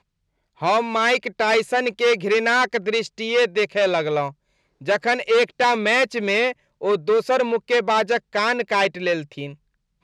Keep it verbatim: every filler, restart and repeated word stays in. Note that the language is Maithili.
हम माइक टायसनकेँ घृणाक दृष्टिये देखय लगलहुँ जखन एकटा मैचमे ओ दोसर मुक्केबाजक कान काटि लेलथिन।